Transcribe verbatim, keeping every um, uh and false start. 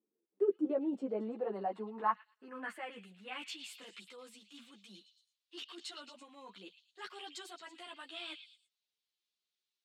Tutti gli amici del libro della giungla in una serie di dieci strepitosi D V D. Il cucciolo d'uomo Mowgli, la coraggiosa pantera Baguette.